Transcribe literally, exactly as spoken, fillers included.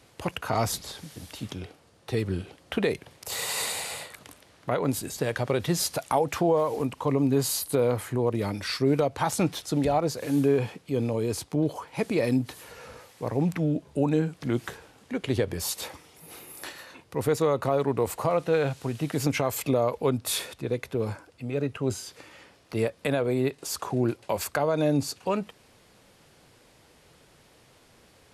Podcast mit dem Titel Table Today. Bei uns ist der Kabarettist, Autor und Kolumnist äh, Florian Schröder. Passend zum Jahresende Ihr neues Buch Happy End, warum du ohne Glück glücklicher bist. Professor Karl Rudolf Korte, Politikwissenschaftler und Direktor Emeritus der N R W School of Governance und